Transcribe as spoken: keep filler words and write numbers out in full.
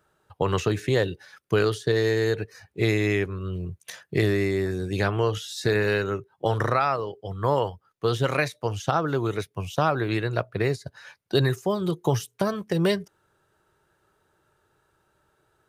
o no soy fiel. Puedo ser, eh, eh, digamos, ser honrado o no. Puedo ser responsable o irresponsable, vivir en la pereza. En el fondo, constantemente